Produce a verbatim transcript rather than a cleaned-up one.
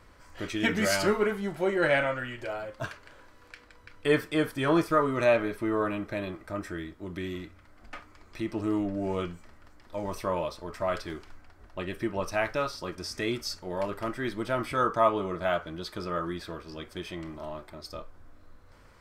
But you didn't It'd be drown. stupid if you put your head under, you died. If if the only threat we would have if we were an independent country would be people who would overthrow us or try to. Like if people attacked us, like the states or other countries, which I'm sure probably would have happened just because of our resources, like fishing and all that kind of stuff.